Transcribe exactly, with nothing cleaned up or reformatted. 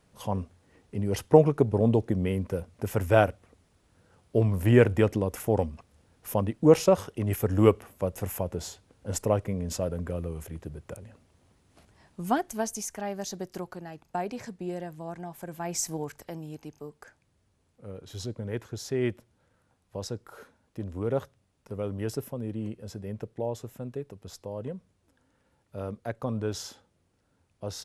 gaan en die oorspronklike brondokumente te verwerp om weer deel te laat vorm van die oorsig en die verloop wat vervat is in Striking Inside Anglo of Rita Battalion. Wat was die skrywer se betrokkenheid by die gebeure waarna verwys word in hierdie boek? Uh, soos ek net gesê het, was ek teenwoordig terwyl die meeste van hierdie insidente plaasgevind het op 'n stadium. Um, ek kan dus as